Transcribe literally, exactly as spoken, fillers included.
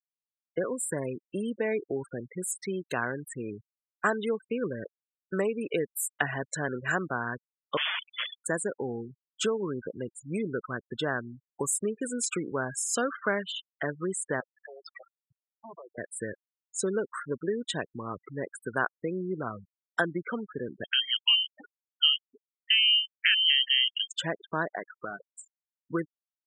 It'll say eBay Authenticity Guarantee, and you'll feel it. Maybe it's a head-turning handbag, or says it all, jewelry that makes you look like the gem, or sneakers and streetwear so fresh, every step gets it. So look for the blue check mark next to that thing you love, and be confident that it's checked by experts. With